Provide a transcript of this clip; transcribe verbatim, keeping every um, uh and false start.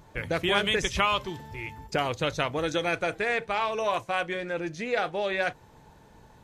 Da Finalmente quante... ciao a tutti. Ciao ciao ciao, buona giornata a te Paolo, a Fabio in regia, a voi a